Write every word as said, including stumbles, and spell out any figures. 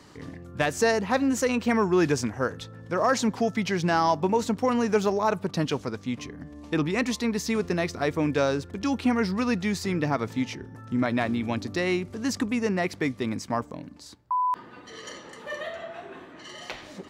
That said, having the second camera really doesn't hurt. There are some cool features now, but most importantly, there's a lot of potential for the future. It'll be interesting to see what the next iPhone does, but dual cameras really do seem to have a future. You might not need one today, but this could be the next big thing in smartphones.